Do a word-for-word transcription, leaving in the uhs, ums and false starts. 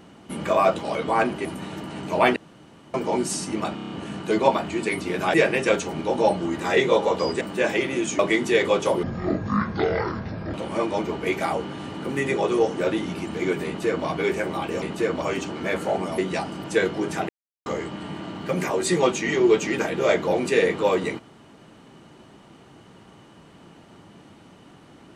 研究下台灣嘅台灣香港市民對嗰個民主政治嘅睇，啲人咧就從嗰個媒體個角度，即即係喺呢啲究竟即係個作用有幾大，同香港做比較。咁呢啲我都有啲意見俾佢哋，即係話俾佢聽嗱，你即係話可以從咩方向嘅人即係觀察佢。咁頭先我主要個主題都係講即係個形。